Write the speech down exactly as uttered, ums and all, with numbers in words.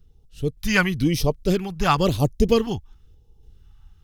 সত্যিই আমি দুই সপ্তাহের মধ্যে আবার হাঁটতে পারব?